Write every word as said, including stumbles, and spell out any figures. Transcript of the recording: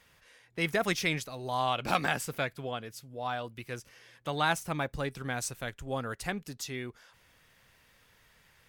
They've definitely changed a lot about Mass Effect one. It's wild because the last time I played through Mass Effect one, or attempted to,